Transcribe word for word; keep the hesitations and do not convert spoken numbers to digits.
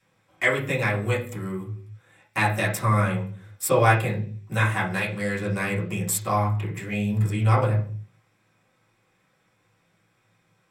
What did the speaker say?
everything I went through at that time so I can not have nightmares at night of being stalked or dream. Because, you know, I would have